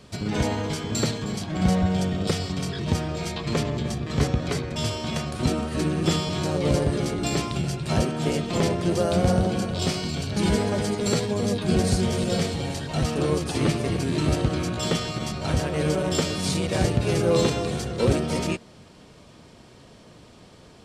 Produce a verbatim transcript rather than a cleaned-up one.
離れはしないけど置いてき